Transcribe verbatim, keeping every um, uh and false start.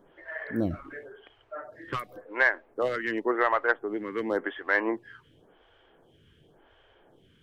Ναι. Ναι, τώρα ο Γενικός Γραμματέας του Δήμου εδώ μου επισημαίνει